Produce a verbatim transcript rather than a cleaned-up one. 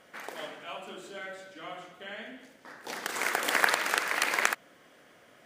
On alto sax, Josh Kang.